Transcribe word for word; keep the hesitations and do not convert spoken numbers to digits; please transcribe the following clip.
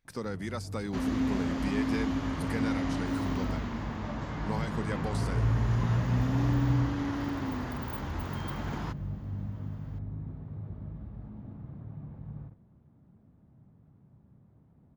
ktoré vyrastajú v úplnej biede, v generačnej chudobe. Mnohé chodia bosé.